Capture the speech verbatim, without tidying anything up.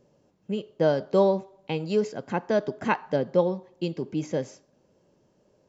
knead the dough and use a cutter to cut the dough into pieces